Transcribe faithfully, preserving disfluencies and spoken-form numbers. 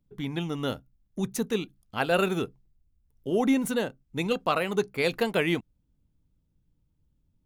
പിന്നിൽ നിന്ന് ഉച്ചത്തിൽ അലറരുത്. ഓഡിയൻസിന് നിങ്ങൾ പറയണത് കേൾക്കാൻ കഴിയും.